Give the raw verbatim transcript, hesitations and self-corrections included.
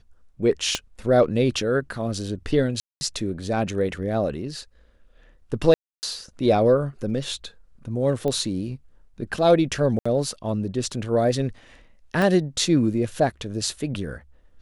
which, throughout nature, causes appearances to exaggerate realities, the place, the hour, the mist, the mournful sea, the cloudy turmoils on the distant horizon, added to the effect of this figure,